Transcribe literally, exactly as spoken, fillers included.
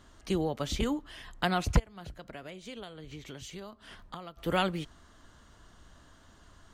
actiu o passiu en els termes que prevegi la legislació electoral vigent.